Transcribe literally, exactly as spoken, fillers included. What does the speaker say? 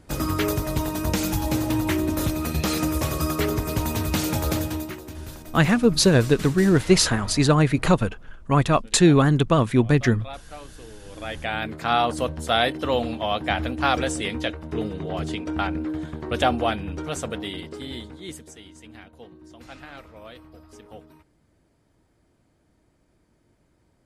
I have observed that the rear of this house is ivy covered, right up to and above your bedroom.